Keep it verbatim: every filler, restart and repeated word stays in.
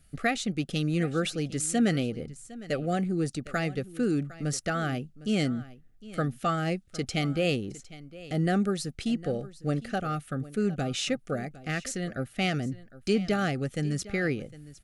impression became universally disseminated that one who was deprived of food must die in from five to ten days, and numbers of people, when cut off from food by shipwreck, accident, or famine, did die within this period.